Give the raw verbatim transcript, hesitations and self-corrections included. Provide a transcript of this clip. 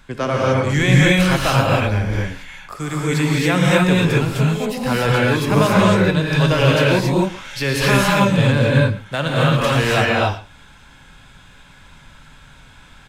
따라가 유행을 다 따라가는. 그리고 이제 이학년 때부터 조금씩 달라져요. 삼 학년 때는 더 달라지고 이제 사 학년 때는 나는 너랑 달라.